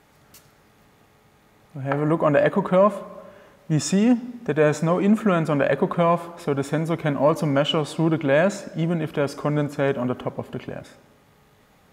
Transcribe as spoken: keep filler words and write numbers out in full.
Have a look on the echo curve. We see that there is no influence on the echo curve, so the sensor can also measure through the glass, even if there's condensate on the top of the glass.